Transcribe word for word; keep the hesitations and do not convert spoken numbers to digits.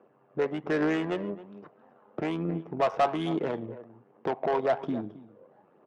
Mediterranean Penne Wasabi and Takoyaki